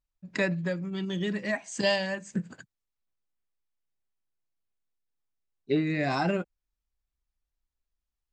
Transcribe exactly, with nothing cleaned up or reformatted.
كداب من غير احساس. ايه عارف.